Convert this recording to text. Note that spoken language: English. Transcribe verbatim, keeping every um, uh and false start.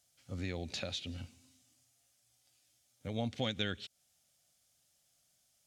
of the Old Testament. At one point, they're